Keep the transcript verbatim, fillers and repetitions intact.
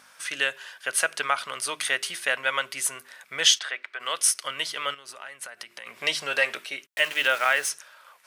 viele Rezepte machen und so kreativ werden, wenn man diesen Mischtrick benutzt und nicht immer nur so einseitig denkt. Nicht nur denkt, okay, entweder Reis